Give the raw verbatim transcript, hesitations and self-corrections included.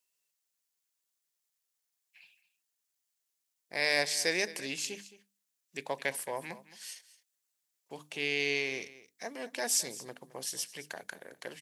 É, acho que seria triste, de qualquer forma, porque é meio que assim, como é que eu posso explicar, cara? Eu quero